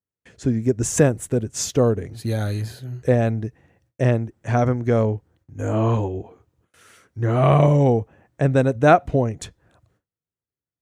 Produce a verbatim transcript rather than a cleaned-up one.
So you get the sense that it's starting. Yeah. He's... And, and have him go, no, no. And then at that point,